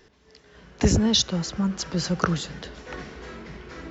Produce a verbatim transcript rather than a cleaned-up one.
ты знаешь что осман тебя загрузит